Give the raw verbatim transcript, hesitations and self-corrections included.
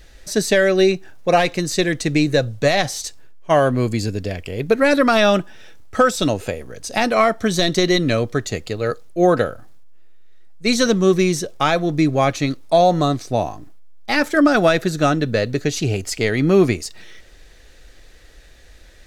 necessarily what I consider to be the best horror movies of the decade, but rather my own personal favorites, and are presented in no particular order. These are the movies I will be watching all month long, after my wife has gone to bed because she hates scary movies.